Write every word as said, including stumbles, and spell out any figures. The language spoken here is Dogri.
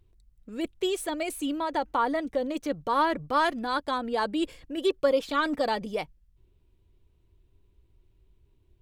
वित्ती समें सीमा दा पालन करने च बार बार नाकामयाबी मिगी परेशान करा दी ऐ।